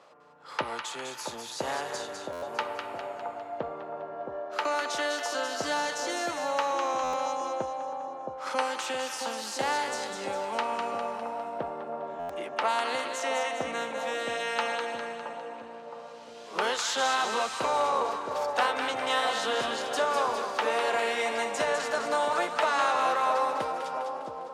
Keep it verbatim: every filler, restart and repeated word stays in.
Хочется взять, хочется взять его, хочется взять его и полететь наверх, выше облаков, там меня же ждет вера и надежда в новый поворот.